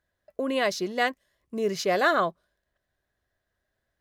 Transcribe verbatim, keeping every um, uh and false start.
उणी आशिल्ल्यान निर्शेलां हांव.